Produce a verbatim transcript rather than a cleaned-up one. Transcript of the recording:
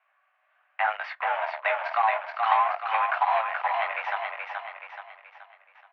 And the school, they was calling, calling, calling, calling, calling, somebody, somebody, somebody, somebody, somebody, somebody.